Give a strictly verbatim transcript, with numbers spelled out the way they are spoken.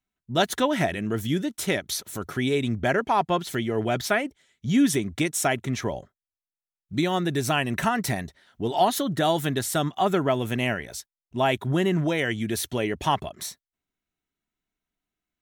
Let's go ahead and review the tips for creating better pop-ups for your website using Git Site Control. Beyond the design and content, we'll also delve into some other relevant areas, like when and where you display your pop-ups.